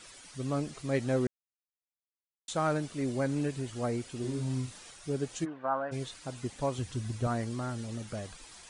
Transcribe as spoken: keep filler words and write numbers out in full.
The monk made no reply. Silently wended his way to the room where the two valets had deposited the dying man on a bed.